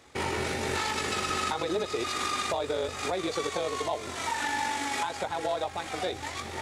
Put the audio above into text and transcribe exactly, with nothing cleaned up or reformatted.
And we're limited by the radius of the curve of the mould as to how wide our plank can be.